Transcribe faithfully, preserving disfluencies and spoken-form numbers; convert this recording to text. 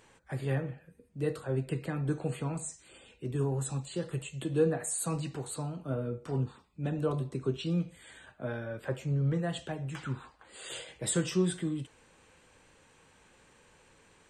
agréable d'être avec quelqu'un de confiance et de ressentir que tu te donnes à cent dix pour cent pour nous. Même lors de tes coachings, euh, tu ne nous ménages pas du tout. La seule chose que